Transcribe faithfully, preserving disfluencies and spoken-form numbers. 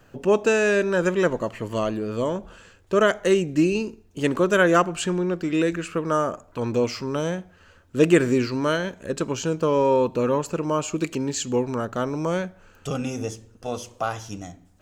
Οπότε ναι, δεν βλέπω κάποιο value εδώ. Τώρα έι ντι, γενικότερα η άποψή μου είναι ότι οι Lakers πρέπει να τον δώσουν. Δεν κερδίζουμε. Έτσι όπως είναι το, το roster μας, ούτε κινήσεις μπορούμε να κάνουμε. Τον είδες πως πάχινε?